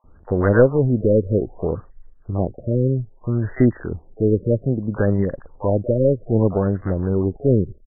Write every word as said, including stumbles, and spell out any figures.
But whatever he dared hope for, from that time from the future, there was nothing to be done yet, while Giles Winterbourne's memory was clean.